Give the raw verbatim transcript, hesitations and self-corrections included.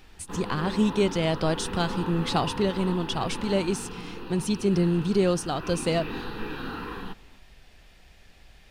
Die A-Riege der deutschsprachigen Schauspielerinnen und Schauspieler ist, man sieht in den Videos lauter sehr